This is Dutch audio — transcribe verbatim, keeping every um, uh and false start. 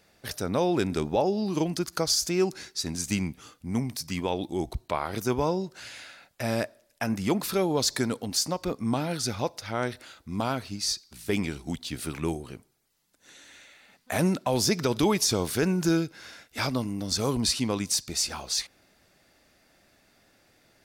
en al in de wal rond het kasteel. Sindsdien noemt die wal ook Paardenwal. Uh, en die jonkvrouw was kunnen ontsnappen, maar ze had haar magisch vingerhoedje verloren. En als ik dat ooit zou vinden, ja, dan, dan zou er misschien wel iets speciaals